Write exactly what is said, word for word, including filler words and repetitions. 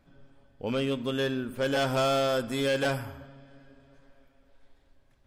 ومن يضلل فلا هادي له